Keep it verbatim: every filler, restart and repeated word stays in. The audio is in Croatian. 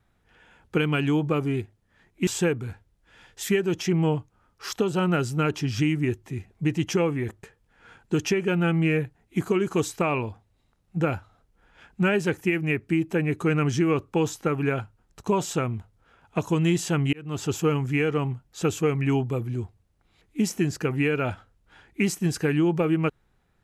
prema ljubavi i sebe. Svjedočimo što za nas znači živjeti, biti čovjek, do čega nam je i koliko stalo. Da, najzahtjevnije pitanje koje nam život postavlja, tko sam, ako nisam jedno sa svojom vjerom, sa svojom ljubavlju. Istinska vjera, istinska ljubav ima